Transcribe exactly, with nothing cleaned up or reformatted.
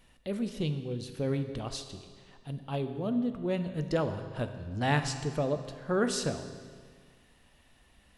Everything was very dusty, and I wondered when Adela had last developed herself.